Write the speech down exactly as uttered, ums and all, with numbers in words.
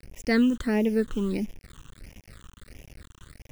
stem the tide of opinion.